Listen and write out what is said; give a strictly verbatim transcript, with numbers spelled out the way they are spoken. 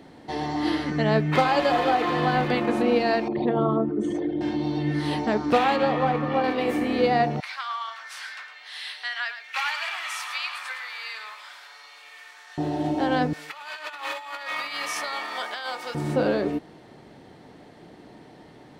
And I buy that like lemmings the end comes. I buy that like lemmings the end comes. And I buy that I speak for you. And I buy that I want to be some empathetic